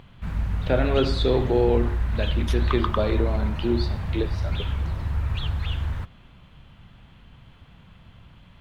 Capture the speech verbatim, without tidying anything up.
Taran was so bored that he took his biro and drew some glyphs on the floor.